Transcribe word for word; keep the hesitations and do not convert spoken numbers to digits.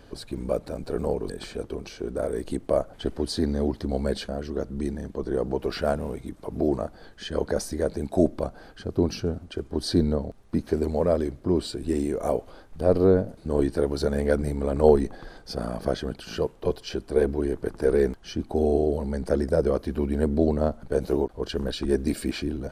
schimbat antrenorul și atunci, dar echipa, cel puțin în ultimul meci, a jucat bine împotriva Botoșani, o echipă bună și au castigat în cupa și atunci, cel puțin, o pică de morale în plus ei au. Dar noi trebuie să ne gândim la noi, să facem tot ce trebuie pe teren și cu o mentalitate, o atitudine bună, pentru că orice meci e dificil